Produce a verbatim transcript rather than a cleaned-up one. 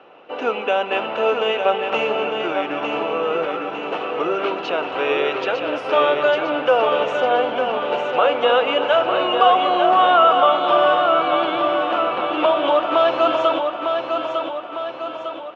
Thương đàn em thơ ngây bằng tiếng cười đùa, mưa lũ tràn về trắng xóa cánh đồng xanh, mái nhà yên ấm bóng hoa mong mong một mai con sông, một mai con sông, một mai con sông.